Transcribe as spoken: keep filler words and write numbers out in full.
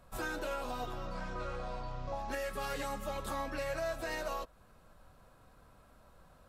Fin d'Europe, les vaillants font trembler le vélo.